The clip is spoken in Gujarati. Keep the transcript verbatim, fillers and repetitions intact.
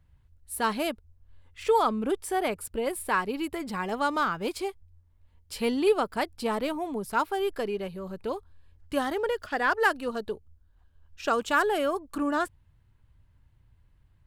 સાહેબ, શું અમૃતસર એક્સપ્રેસ સારી રીતે જાળવવામાં આવે છે? છેલ્લી વખત જ્યારે હું મુસાફરી કરી રહ્યો હતો ત્યારે મને ખરાબ લાગ્યું હતું. શૌચાલયો ઘૃણાસ્પદ